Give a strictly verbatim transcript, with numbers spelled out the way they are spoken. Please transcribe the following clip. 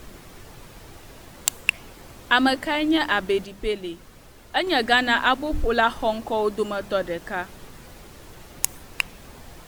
Ame kae nye Abedi Pele. Enye Ghana aboƒola xɔŋkɔwo dometɔ ɖeka.